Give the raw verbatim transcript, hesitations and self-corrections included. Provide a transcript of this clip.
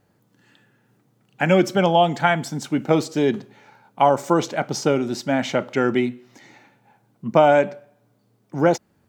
I know it's been a long time since we posted our first episode of the Smash Up Derby, but rest